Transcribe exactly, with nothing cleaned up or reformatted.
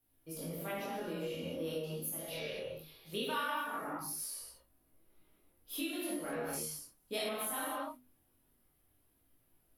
in the French Revolution in the eighteenth century. Vive la France! Humans are great, yet myself